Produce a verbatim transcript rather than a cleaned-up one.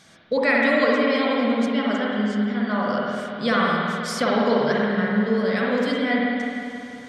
我感觉我这边，我感觉我这边好像平时看到的养小狗的还蛮多的。然后我最近还